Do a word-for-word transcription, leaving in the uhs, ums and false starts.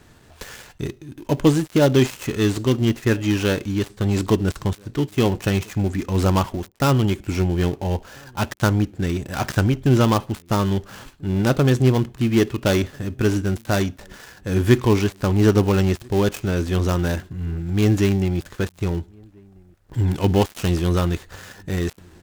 Opozycja dość zgodnie twierdzi, że jest to niezgodne z konstytucją. Część mówi o zamachu stanu, niektórzy mówią o aksamitnej, aksamitnym zamachu stanu. Natomiast niewątpliwie tutaj prezydent Said wykorzystał niezadowolenie społeczne związane między innymi z kwestią obostrzeń związanych z